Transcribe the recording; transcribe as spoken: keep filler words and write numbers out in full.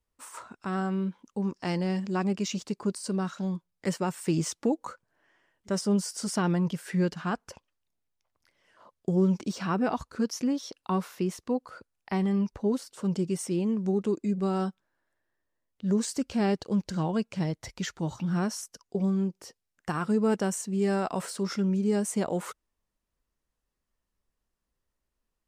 ähm, um eine lange Geschichte kurz zu machen. Es war Facebook, das uns zusammengeführt hat. Und ich habe auch kürzlich auf Facebook einen Post von dir gesehen, wo du über Lustigkeit und Traurigkeit gesprochen hast und darüber, dass wir auf Social Media sehr oft